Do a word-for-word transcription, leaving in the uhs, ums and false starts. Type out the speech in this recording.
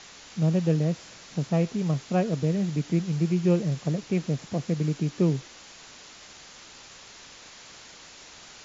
Nonetheless, society must strike a balance between individual and collective responsibility too.